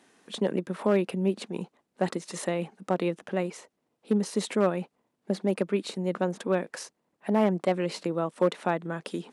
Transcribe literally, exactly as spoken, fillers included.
Fortunately, before he can reach me, that is to say, the body of the place, he must destroy, must make a breach in the advanced works, and I am devilishly well fortified, Marquis.